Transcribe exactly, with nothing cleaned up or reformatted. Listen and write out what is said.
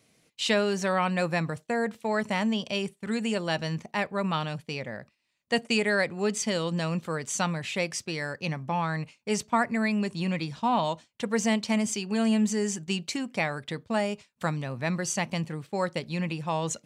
Shows are on November third, fourth, and the eighth through the eleventh at Romano Theater. The theater at Woods Hill, known for its summer Shakespeare in a Barn, is partnering with Unity Hall to present Tennessee Williams's The Two-Character Play from November second through fourth at Unity Hall's